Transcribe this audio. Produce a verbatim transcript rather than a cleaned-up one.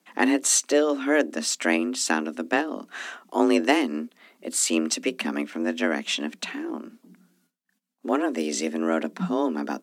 and had still heard the strange sound of the bell, only then it seemed to be coming from the direction of town. One of these even wrote a poem about